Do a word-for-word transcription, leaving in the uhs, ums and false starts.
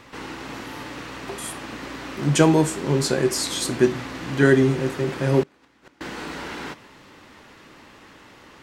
Jumbo on site, it's just a bit dirty, I think. I hope